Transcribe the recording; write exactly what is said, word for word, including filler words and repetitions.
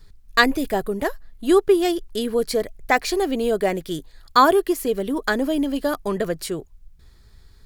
అంతేకాకుండా యూపీఐ ఇవోచర్ తక్షణ వినియోగానికి ఆరోగ్య సేవలు అనువైనవిగా ఉండవచ్చు.